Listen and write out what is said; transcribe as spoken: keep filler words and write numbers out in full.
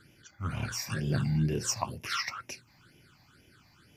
Was Landeshauptstadt.